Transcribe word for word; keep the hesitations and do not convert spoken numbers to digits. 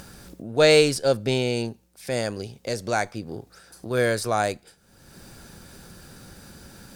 ways of being family as black people, whereas like